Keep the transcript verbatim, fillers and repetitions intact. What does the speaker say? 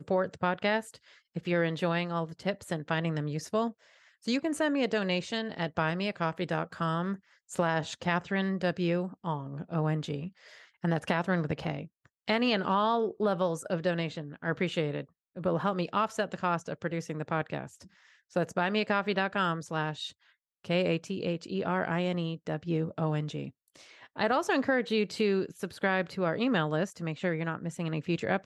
support the podcast if you're enjoying all the tips and finding them useful. So you can send me a donation at buymeacoffee.com slash Catherine W. Ong, O N G. And that's Catherine with a K. Any and all levels of donation are appreciated. It will help me offset the cost of producing the podcast. So that's buymeacoffee.com slash K A T H E R I N E W O N G. I'd also encourage you to subscribe to our email list to make sure you're not missing any future episodes.